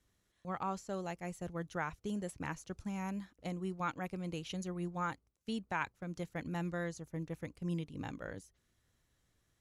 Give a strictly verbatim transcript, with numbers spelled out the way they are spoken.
We're also, like I said, we're drafting this master plan, and we want recommendations or we want feedback from different members or from different community members.